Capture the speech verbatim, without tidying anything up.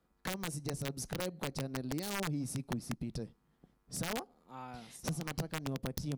Kama sija subscribe kwa channel yao, hii siku isipite. Sawa? Ah, sasa nataka niwapatie